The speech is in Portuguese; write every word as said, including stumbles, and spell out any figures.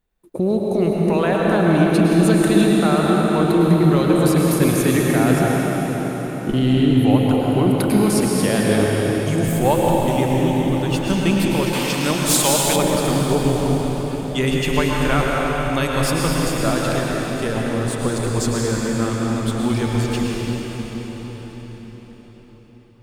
completamente desacreditado enquanto no Big Brother você precisa sair de casa e vota quanto que você quer, né? E o voto, ele é muito importante também psicologicamente, não só pela questão do voto. E aí a gente vai entrar na equação da felicidade, que é, que é uma das coisas que você vai ver ali na, na psicologia positiva.